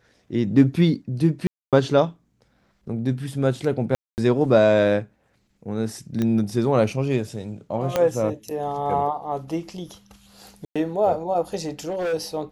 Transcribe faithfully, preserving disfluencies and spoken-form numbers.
Et depuis, depuis ce match-là, donc depuis ce match-là qu'on perd deux zéro, bah, on a, notre saison elle a changé. C'est une- En vrai, Ah je trouve ouais, ça. c'était un, un déclic. Et moi, moi après, j'ai toujours euh, senti